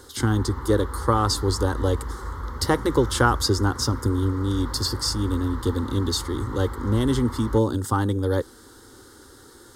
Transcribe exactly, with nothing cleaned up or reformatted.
trying to get across was that, like, technical chops is not something you need to succeed in any given industry. Like, managing people and finding the right